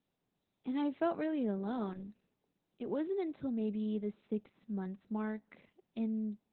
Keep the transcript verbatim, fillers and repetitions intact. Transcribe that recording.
And I felt really alone. It wasn't until maybe the six months mark in